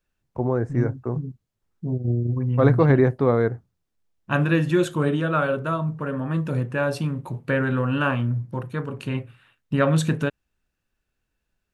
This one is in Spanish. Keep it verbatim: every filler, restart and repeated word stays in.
¿Cómo decidas tú? Mm, Uy, ¿Cuál no sé. escogerías tú? A ver. Andrés, yo escogería la verdad por el momento G T A cinco, pero el online. ¿Por qué? Porque digamos que todo